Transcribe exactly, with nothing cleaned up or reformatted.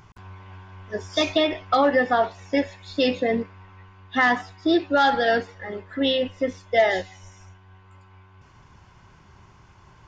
The second oldest of six children, he has two brothers and three sisters.